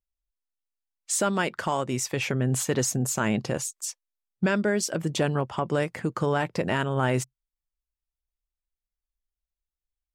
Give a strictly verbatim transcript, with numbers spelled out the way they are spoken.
Some might call these fishermen citizen scientists, members of the general public who collect and analyze